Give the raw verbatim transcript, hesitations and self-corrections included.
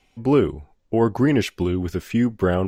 Blue, or greenish blue with a few brown